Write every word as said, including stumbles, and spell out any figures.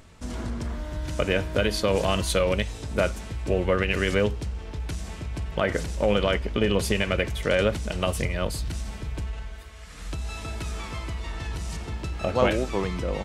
But yeah, that is so un-Sony, that Wolverine reveal. Like, only like little cinematic trailer and nothing else. Like Why when... Wolverine though?